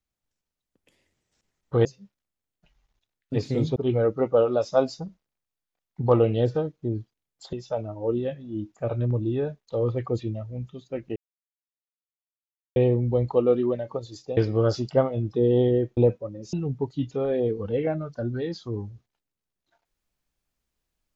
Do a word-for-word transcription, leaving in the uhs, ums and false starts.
Pues Ok. entonces primero preparo la salsa boloñesa, que es sí, zanahoria y carne molida. Todo se cocina junto hasta que dé un buen color y buena consistencia. Es básicamente le pones un poquito de orégano tal vez o